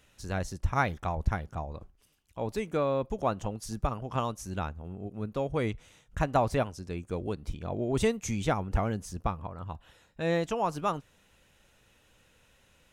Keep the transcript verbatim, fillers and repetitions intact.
实在是太高太高了。哦，这个不管从职棒或看到职篮，我们我们都会看到这样子的一个问题啊。我我先举一下我们台湾的职棒好了哈，呃，中华职棒